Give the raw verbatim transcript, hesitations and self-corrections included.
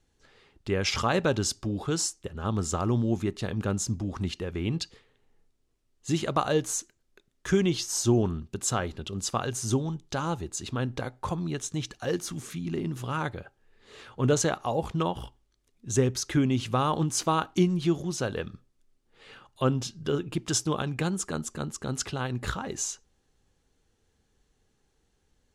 Der Schreiber des Buches, der Name Salomo wird ja im ganzen Buch nicht erwähnt, sich aber als Königssohn bezeichnet, und zwar als Sohn Davids. Ich meine, da kommen jetzt nicht allzu viele in Frage. Und dass er auch noch selbst König war, und zwar in Jerusalem. Und da gibt es nur einen ganz, ganz, ganz, ganz kleinen Kreis.